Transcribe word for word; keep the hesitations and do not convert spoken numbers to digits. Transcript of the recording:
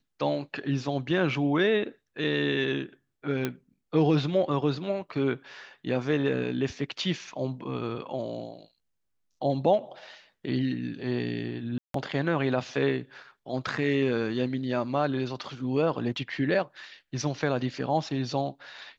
Donc, ils ont bien joué et euh, heureusement, heureusement que il y avait le- l'effectif en, euh, en, en banc et, il- et l'entraîneur, il a fait entrer euh, Lamine Yamal et les autres joueurs, les titulaires. Ils ont fait la différence et ils ont,